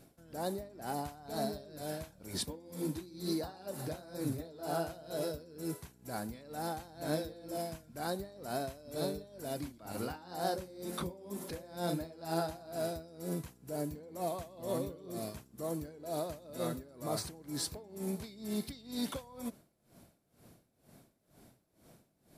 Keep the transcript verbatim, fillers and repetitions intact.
Daniela, rispondi a Daniela, Daniela, Daniela, Daniela, di parlare con te Anela, Daniela, Daniela, Daniela, ma tu risponditi con